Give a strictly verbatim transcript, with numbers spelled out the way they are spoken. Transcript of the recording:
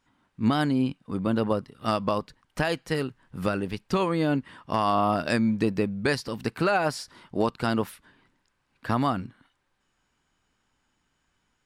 money. We went about about title, valedictorian, uh, and the, the best of the class. What kind of... Come on.